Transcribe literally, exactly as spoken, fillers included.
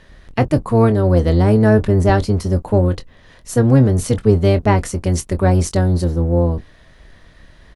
At the corner where the lane opens out into the court, some women sit with their backs against the grey stones of the wall.